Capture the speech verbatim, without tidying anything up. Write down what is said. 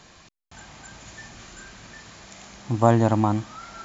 валерман